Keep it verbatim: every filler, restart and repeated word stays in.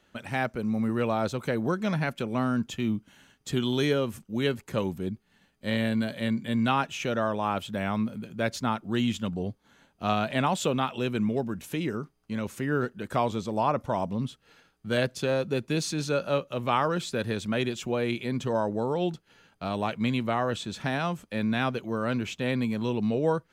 It happened when we realized, okay, we're going to have to learn to to live with COVID and and and not shut our lives down. That's not reasonable, uh, and also not live in morbid fear. You know, fear causes a lot of problems. That uh, that this is a, a virus that has made its way into our world, uh, like many viruses have, and now that we're understanding a little more,